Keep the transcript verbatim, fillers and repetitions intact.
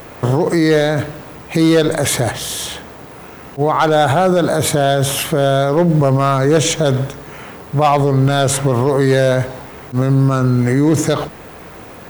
الرؤية هي الأساس، وعلى هذا الأساس فربما يشهد بعض الناس بالرؤية ممن يوثق